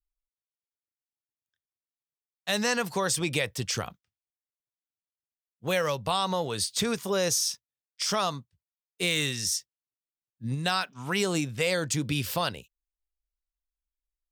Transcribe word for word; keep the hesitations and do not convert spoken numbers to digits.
And then, of course, we get to Trump, where Obama was toothless. Trump is not really there to be funny.